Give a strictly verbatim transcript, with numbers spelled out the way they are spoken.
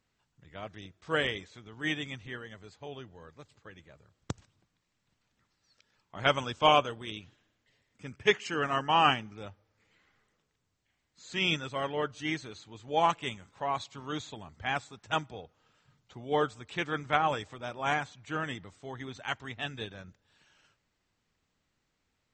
May God be praised through the reading and hearing of his holy word. Let's pray together. Our Heavenly Father, we can picture in our mind the scene as our Lord Jesus was walking across Jerusalem, past the temple, towards the Kidron Valley for that last journey before he was apprehended and